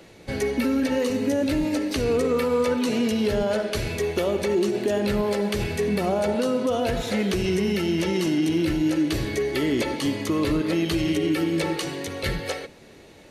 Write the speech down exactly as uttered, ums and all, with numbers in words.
দূরে গেলে চলিয়া তবে কেন ভালোবাসিলি, এ কি করিলি।